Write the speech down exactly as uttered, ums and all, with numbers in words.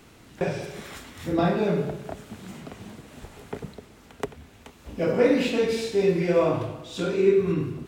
Gemeinde, der Predigtext, den wir soeben